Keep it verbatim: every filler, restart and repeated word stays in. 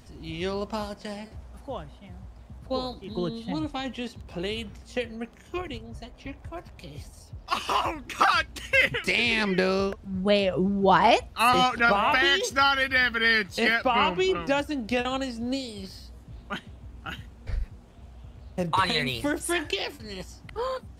You'll apologize? Of course, yeah. Of well, course. Mm, what if I just played certain recordings at your court case? Oh, god damn! Damn, dude. Wait, what? Oh, if no, Bobby, facts not in evidence. If yep, Bobby boom, boom. doesn't get on his knees and beg for forgiveness,